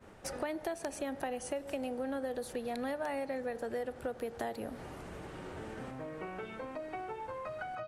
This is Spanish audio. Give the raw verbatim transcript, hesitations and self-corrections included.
Las cuentas hacían parecer que ninguno de los Villanueva era el verdadero propietario.